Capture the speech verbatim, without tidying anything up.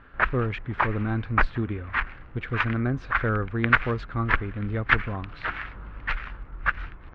flourished before the Manton Studio, which was an immense affair of reinforced concrete in the Upper Bronx.